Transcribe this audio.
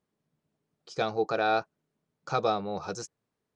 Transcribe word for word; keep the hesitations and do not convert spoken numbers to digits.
機関砲からカバーも外す。